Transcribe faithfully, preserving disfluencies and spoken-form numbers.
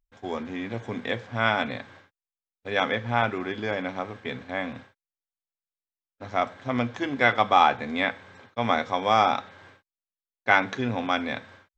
ควร ทีนี้ถ้าคุณ เอฟ ห้า เนี่ย พยายาม เอฟ ห้า ดูเรื่อยๆนะครับเพื่อเปลี่ยนแท่งนะครับถ้ามันขึ้นกากบาทอย่างเงี้ยก็หมายความว่าการขึ้นของมันเนี่ย